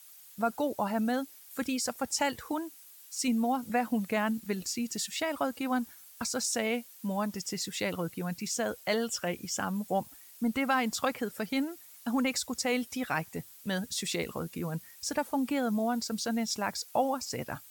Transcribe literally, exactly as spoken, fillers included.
var god at have med, fordi så fortalte hun sin mor, hvad hun gerne ville sige til socialrådgiveren, og så sagde moren det til socialrådgiveren. De sad alle tre i samme rum, men det var en tryghed for hende, at hun ikke skulle tale direkte med socialrådgiveren. Så der fungerede moren som sådan en slags oversætter.